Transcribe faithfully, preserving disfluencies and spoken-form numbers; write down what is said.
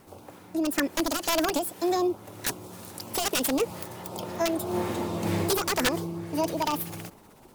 Wie man vom Antigrad bewohnt ist, in den Zigarettenanzünder. Und dieser Autohang wird über das